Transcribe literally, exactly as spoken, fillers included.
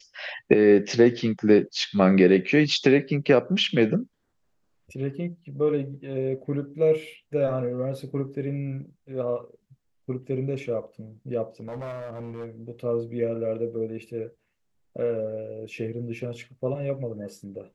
e, trekkingle çıkman gerekiyor. Hiç trekking yapmış mıydın? Trekking böyle e, kulüplerde yani üniversite kulüplerinin ya, kulüplerinde şey yaptım yaptım ama hani bu tarz bir yerlerde böyle işte e, şehrin dışına çıkıp falan yapmadım aslında.